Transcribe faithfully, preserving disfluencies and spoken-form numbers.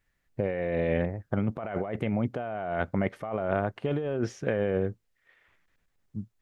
É, no Paraguai tem muita, como é que fala? Aqueles, é,